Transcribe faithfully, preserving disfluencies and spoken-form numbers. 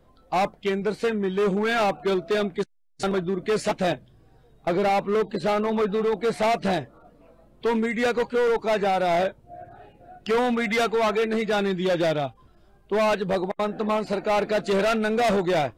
आप केंद्र से मिले हुए हैं, आप बोलते हम किसान मजदूर के साथ हैं। अगर आप लोग किसानों मजदूरों के साथ हैं तो मीडिया को क्यों रोका जा रहा है, क्यों मीडिया को आगे नहीं जाने दिया जा रहा? तो आज भगवंत मान सरकार का चेहरा नंगा हो गया है।